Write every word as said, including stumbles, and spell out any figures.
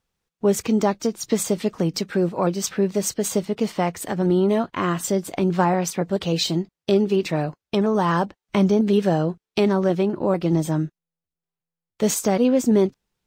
was conducted specifically to prove or disprove the specific effects of amino acids and virus replication, in vitro, in a lab, and in vivo, in a living organism. The study was meant